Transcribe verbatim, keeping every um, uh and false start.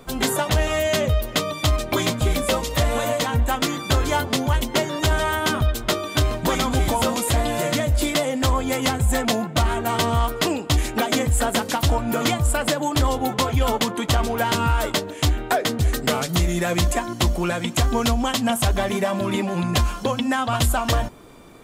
This away, we kids okay. When kata midolia muandenya, when mukouse ye chile no ye yaze mubala. Nga yesaza kakondo yesaze buno bugoyo butuchamulai. Nga nyirira bitya tukula bitya ngono mwana sagalira muli munda bonna basama.